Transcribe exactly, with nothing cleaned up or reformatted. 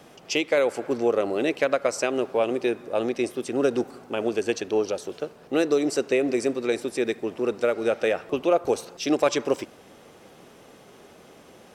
Cei care au făcut vor rămâne, chiar dacă înseamnă că anumite, anumite instituții nu reduc mai mult de zece douăzeci la sută. Noi ne dorim să tăiem, de exemplu, de la instituție de cultură de dragul de a tăia. Cultura costă și nu face profit.